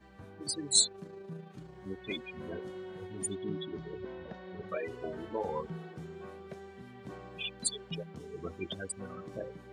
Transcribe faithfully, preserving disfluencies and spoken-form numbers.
This is the teaching that it is the duty of it to obey all laws, generally, but it has no effect.